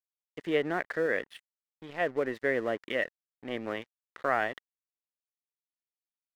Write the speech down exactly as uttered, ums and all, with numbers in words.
If he had not courage, he had what is very like it, namely, pride.